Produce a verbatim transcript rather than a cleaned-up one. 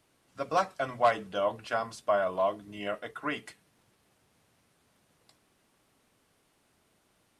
The black and white dog jumps by a log near a creek.